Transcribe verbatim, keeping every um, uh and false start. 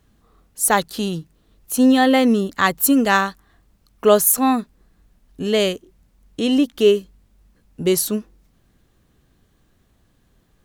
saki tinya leni atinga closon le ilike besun.